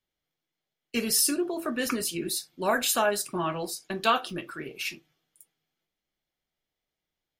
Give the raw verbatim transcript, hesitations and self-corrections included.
It is suitable for business use, large-sized models, and document creation.